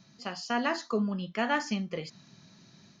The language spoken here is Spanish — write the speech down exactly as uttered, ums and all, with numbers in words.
Diversas salas comunicadas entre sí.